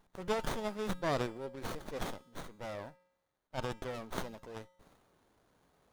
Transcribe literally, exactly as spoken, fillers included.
Production of his body will be sufficient, Mister Bell, added Durham cynically.